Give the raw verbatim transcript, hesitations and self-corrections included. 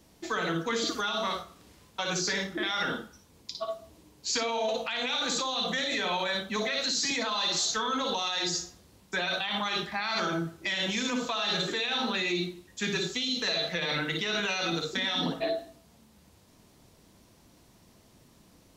are pushed around by, by the same pattern. So I have this all on video, and you'll get to see how I externalize that I'm right pattern and unify the family to defeat that pattern, to get it out of the family.